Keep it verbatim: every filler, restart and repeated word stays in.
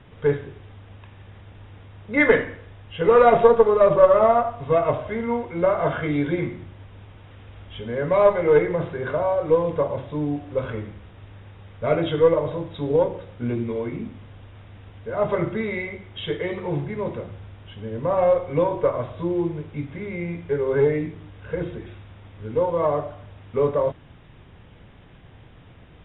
פסל. ג' שלא לעשות עבודה זרה ואפילו לאחרים, שנאמר אלוהים עשיך לא תעשו לכם. ד' שלא לעשות צורות לנוי, ואף על פי שאין עובדין אותם, שנאמר לא תעשון איתי אלוהי חסף, ולא רק לא תעשו